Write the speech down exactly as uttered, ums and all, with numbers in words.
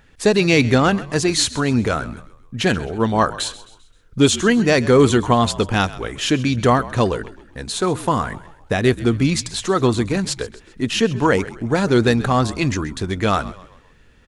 Setting a gun as a spring gun. General remarks. The string that goes across the pathway should be dark colored and so fine that if the beast struggles against it, it should break rather than cause injury to the gun.